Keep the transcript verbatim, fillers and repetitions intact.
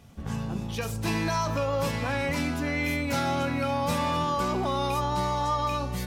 I'm just another painting on your